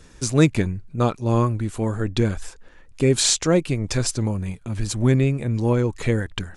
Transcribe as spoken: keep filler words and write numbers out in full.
Lincoln, not long before her death, gave striking testimony of his winning and loyal character.